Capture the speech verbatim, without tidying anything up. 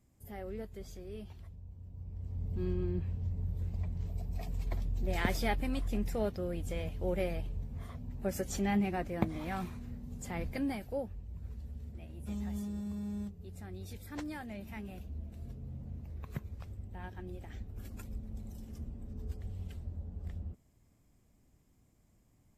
잘 올렸듯이 음, 네, 아시아 팬미팅 투어도 이제 올해 벌써 지난 해가 되었네요. 잘 끝내고 네, 이제 다시 이천이십삼 년을 향해 나아갑니다.